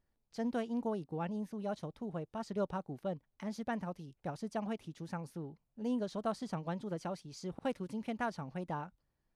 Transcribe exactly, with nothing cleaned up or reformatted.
针对英国以国安因素要求吐回 百分之八十六 股份，安氏半导体表示将会提出上诉。另一个受到市场关注的消息是，绘图晶片大厂辉达